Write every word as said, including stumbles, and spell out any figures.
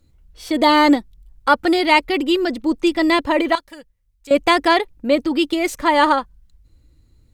शदैन। अपने रैकट गी मजबूती कन्नै फड़ी रक्ख। चेतै कर में तुगी केह् सखाया हा।